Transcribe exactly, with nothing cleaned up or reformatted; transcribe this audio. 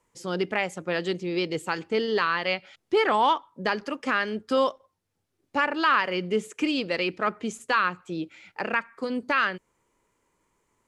sono depressa, poi la gente mi vede saltellare, però d'altro canto parlare, descrivere i propri stati, raccontando